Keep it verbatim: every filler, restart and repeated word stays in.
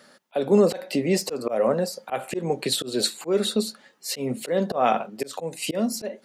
Algunos activistas varones afirman que sus esfuerzos se enfrentan a desconfianza